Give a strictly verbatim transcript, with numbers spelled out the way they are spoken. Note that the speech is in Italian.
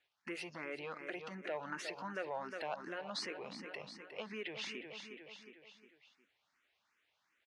Desiderio ritentò una seconda volta l'anno seguente e vi riuscì.